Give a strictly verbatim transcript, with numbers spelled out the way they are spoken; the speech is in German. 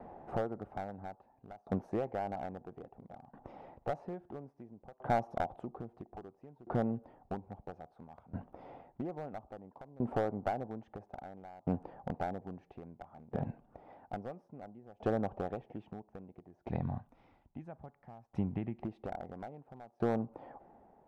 Folge gefallen hat, lasst uns sehr gerne eine Bewertung da. Das hilft uns, diesen Podcast auch zukünftig produzieren zu können und noch besser zu machen. Wir wollen auch bei den kommenden Folgen deine Wunschgäste einladen und deine Wunschthemen behandeln. Ansonsten an dieser Stelle noch der rechtlich notwendige Disclaimer. Dieser Podcast dient lediglich der Allgemeininformation